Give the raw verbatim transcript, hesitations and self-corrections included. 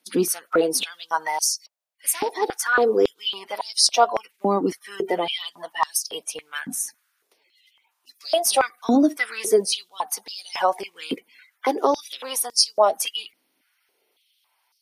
recent brainstorming on this, is I've had a time lately that I've struggled more with food than I had in the past eighteen months. You brainstorm all of the reasons you want to be at a healthy weight and all of the reasons you want to eat.